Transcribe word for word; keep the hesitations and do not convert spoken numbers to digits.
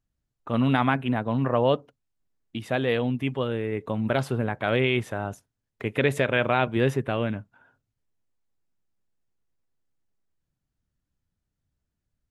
con una máquina, con un robot, y sale un tipo de con brazos en las cabezas, que crece re rápido, ese está bueno.